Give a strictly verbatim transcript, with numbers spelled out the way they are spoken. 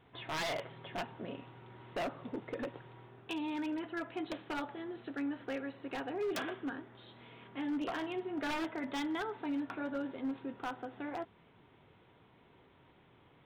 Try it. Trust me. So good. And I'm going to throw a pinch of salt in just to bring the flavors together. You don't need much. And the onions and garlic are done now, so I'm going to throw those in the food processor.